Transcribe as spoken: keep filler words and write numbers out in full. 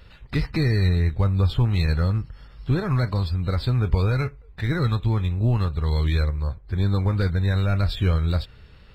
que es que cuando asumieron tuvieron una concentración de poder que creo que no tuvo ningún otro gobierno, teniendo en cuenta que tenían la nación, las